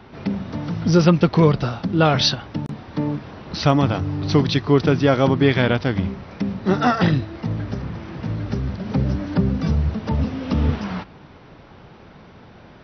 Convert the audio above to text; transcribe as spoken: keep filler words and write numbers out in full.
زه ځم ته کور ته لاړ شه. سمه ده، څوک چې کور ته ځي هغه به بې غیرته وي.